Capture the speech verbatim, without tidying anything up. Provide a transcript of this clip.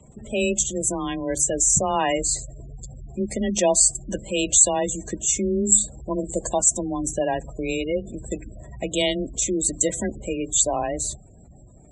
page design where it says size, you can adjust the page size. You could choose one of the custom ones that I've created. You could, again, choose a different page size.